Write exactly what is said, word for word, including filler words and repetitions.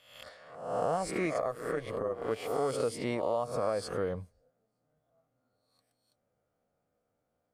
Last week our fridge broke, which forced us to eat lots of ice cream.